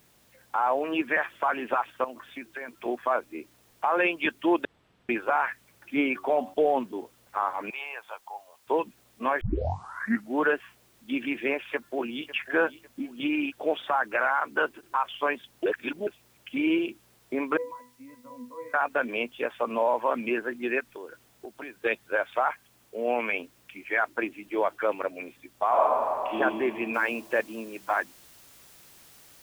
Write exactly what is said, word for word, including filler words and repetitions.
a universalização que se tentou fazer. Além de tudo, avisar que, compondo a mesa como um todo, nós figuras de vivência política e de consagradas ações políticas que emblematizam doiradamente essa nova mesa diretora. O presidente Zé Sarto, um homem que já presidiu a Câmara Municipal, que já teve na interinidade